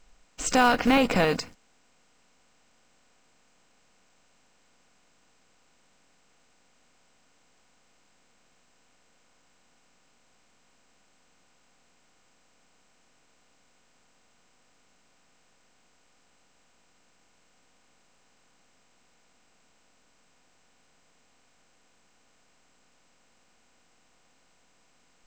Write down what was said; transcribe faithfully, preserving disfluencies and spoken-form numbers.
stark naked,